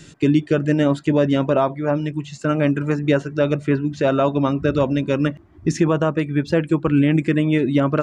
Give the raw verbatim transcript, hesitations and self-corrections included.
Click कर देना है। उसके बाद यहाँ पर आपके सामने कुछ इस तरह का इंटरफेस भी आ सकता है। अगर फेसबुक से अलाउ को मांगता है तो आपने करना है। इसके बाद आप एक वेबसाइट के ऊपर लैंड करेंगे। यहाँ पर